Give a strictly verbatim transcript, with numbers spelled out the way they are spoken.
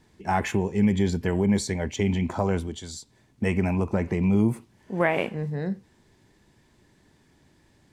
The actual images that they're witnessing are changing colors, which is making them look like they move. Right. Mm-hmm.